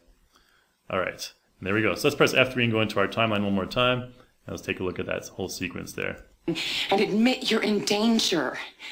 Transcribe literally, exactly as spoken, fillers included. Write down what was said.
All right, and there we go. So let's press F three and go into our timeline one more time. And let's take a look at that whole sequence there. And admit you're in danger.